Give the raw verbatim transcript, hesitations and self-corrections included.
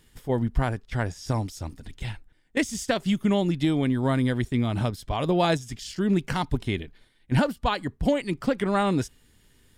before we try to try to sell them something again. This is stuff you can only do when you're running everything on HubSpot. Otherwise, it's extremely complicated. In HubSpot, you're pointing and clicking around on the